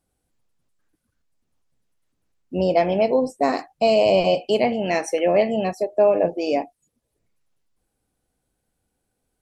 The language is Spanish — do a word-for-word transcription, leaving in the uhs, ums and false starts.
Mira, a mí me gusta eh, ir al gimnasio. Yo voy al gimnasio todos los días.